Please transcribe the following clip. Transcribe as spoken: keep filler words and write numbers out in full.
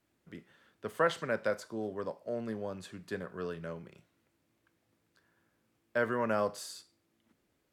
The freshmen at that school were the only ones who didn't really know me. Everyone else